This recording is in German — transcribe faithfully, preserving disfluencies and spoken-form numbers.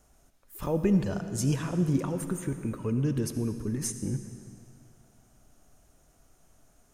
Frau Binder, Sie haben die aufgeführten Gründe des Monopolisten